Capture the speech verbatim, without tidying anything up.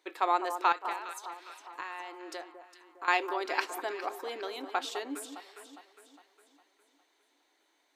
would come on this podcast, and I'm going to ask them roughly a million questions.